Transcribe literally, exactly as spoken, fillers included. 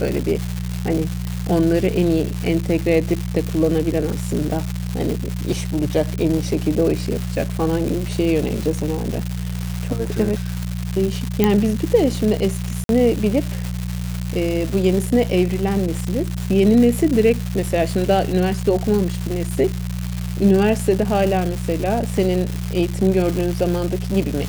böyle bir hani onları en iyi entegre edip de kullanabilen aslında hani iş bulacak, en iyi şekilde o işi yapacak falan gibi bir şeye yöneleceğiz herhalde. Çok evet, evet değişik. Yani biz bir de şimdi eskisini bilip e, bu yenisine evrilen nesiliz. Yeni nesil direkt mesela şimdi daha üniversite okumamış bir nesil. Üniversitede hala mesela senin eğitim gördüğün zamandaki gibi mi